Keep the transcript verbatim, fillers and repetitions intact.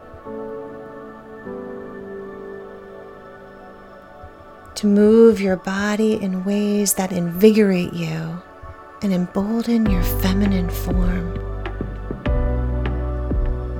To move your body in ways that invigorate you and embolden your feminine form.